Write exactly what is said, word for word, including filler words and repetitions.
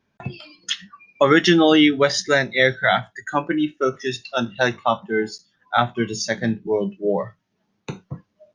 Originally Westland Aircraft, the company focused on helicopters after the Second World War.